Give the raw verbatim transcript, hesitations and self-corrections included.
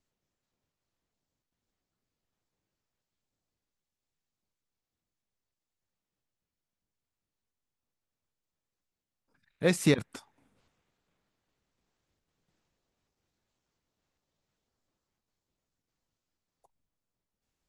Es cierto.